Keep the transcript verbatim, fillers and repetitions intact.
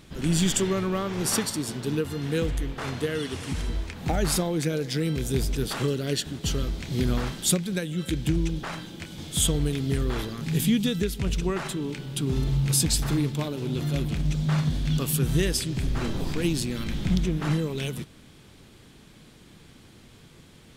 These used to run around in the sixties and deliver milk and, and dairy to people. I just always had a dream of this, this hood ice cream truck, you know, something that you could do so many murals on. If you did this much work to, to a sixty-three Impala, it would look ugly. But for this, you can go crazy on it. You can mural everything.